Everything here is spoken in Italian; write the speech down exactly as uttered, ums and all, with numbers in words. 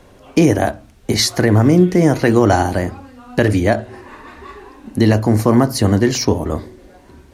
Era estremamente irregolare per via della conformazione del suolo.